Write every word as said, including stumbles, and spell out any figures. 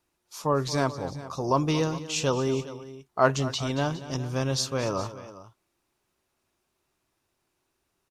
For example, Colombia, Chile, Argentina, and Venezuela.